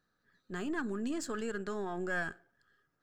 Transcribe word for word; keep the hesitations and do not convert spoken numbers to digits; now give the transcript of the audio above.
நைனா முன்னையே சொல்லியிருந்தோம் அவங்க